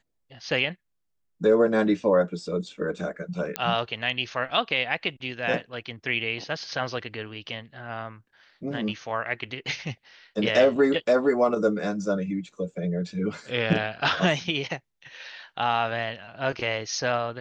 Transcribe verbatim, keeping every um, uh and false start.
Say again? There were ninety-four episodes for Attack on Titan. Uh, okay, ninety-four. Okay, I could do Yeah. that like in three days. That sounds like a good weekend. Um, Mhm. ninety-four. I could do. And Yeah. every y- every one of them ends on a huge cliffhanger too. Yeah. Awesome. Yeah. Oh man. Okay, so